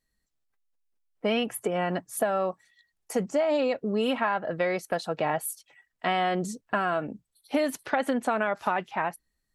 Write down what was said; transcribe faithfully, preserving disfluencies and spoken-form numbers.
Thanks, Dan. So today we have a very special guest, and um, his presence on our podcast